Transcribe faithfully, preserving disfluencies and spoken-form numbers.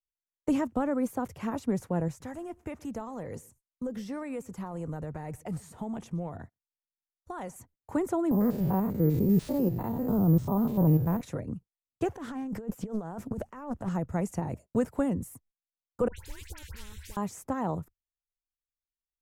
They have buttery soft cashmere sweaters starting at fifty dollars, luxurious Italian leather bags, and so much more. Plus, Quince only works manufacturing. Get the high-end goods you'll love without the high price tag with Quince. Go to slash style